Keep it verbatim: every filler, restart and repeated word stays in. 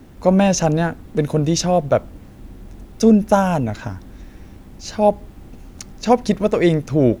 ก็แม่ฉันเนี่ยเป็นคนที่ชอบแบบจุ้นจ้านนะคะชอบชอบคิดว่าตัวเองถูก